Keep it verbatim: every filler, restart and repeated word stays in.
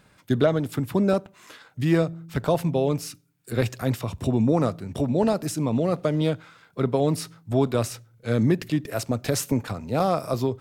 Wir bleiben in fünfhundert. Wir verkaufen bei uns recht einfach pro Monat. Pro Monat ist immer ein Monat bei mir oder bei uns, wo das äh, Mitglied erstmal testen kann. Ja, also